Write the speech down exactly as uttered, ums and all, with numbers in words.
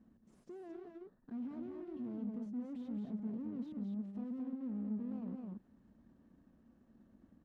Still, I had in my head this notion of the Englishman further in the room below.